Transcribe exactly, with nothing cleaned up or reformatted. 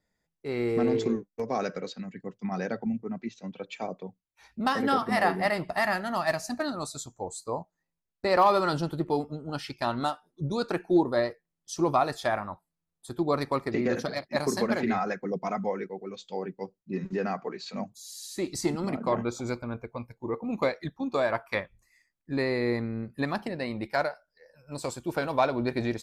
Ma non E... sull'ovale, però, se non ricordo male, era comunque una pista, un tracciato, Ma o no, ricordo era, era, male. in- era- no, no, era sempre nello stesso posto, però avevano aggiunto tipo un- una chicane, ma due o tre curve sull'ovale c'erano. Se tu guardi qualche Sì, che video, cioè era er- il era curvone sempre lì. finale, quello parabolico, quello storico di Indianapolis, no? Sì, sì, non mi ricordo Sbaglio. adesso esattamente quante curve. Comunque il punto era che le, le macchine da IndyCar, eh, non so, se tu fai un ovale vuol dire che giri